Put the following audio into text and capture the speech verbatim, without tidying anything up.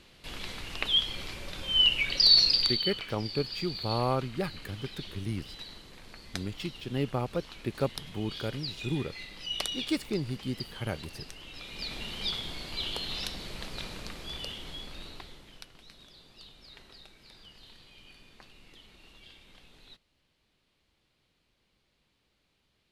Ticket counter چھ واریاہ گندٕ تہٕ غلیظ۔ مےٚ چھ چنئی باپتھ ٹکٹ بک کرنٕچ ضروٗرت، یہ کتھ کٔنۍ ہیٚکہ ییٚتہ کھڑا گٔژھتھ؟